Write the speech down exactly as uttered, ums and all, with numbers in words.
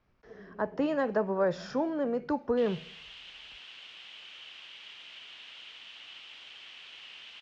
А ты иногда бываешь шумным и тупым.